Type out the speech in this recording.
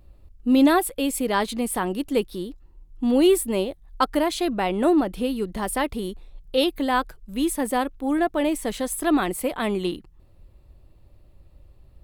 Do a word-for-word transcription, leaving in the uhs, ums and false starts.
मिन्हाज ए सिराजने सांगितले की, मुइझने अकराशे ब्याण्णऊ मध्ये युद्धासाठी एक लाख वीस हजार पूर्णपणे सशस्त्र माणसे आणली.